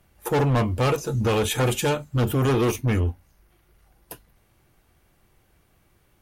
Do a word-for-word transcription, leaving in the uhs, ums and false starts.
Formen part de la xarxa Natura dos mil.